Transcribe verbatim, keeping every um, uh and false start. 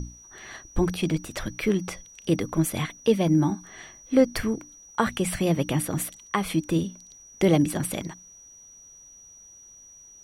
ponctué de titres cultes et de concerts événements, le tout orchestré avec un sens affûté de la mise en scène.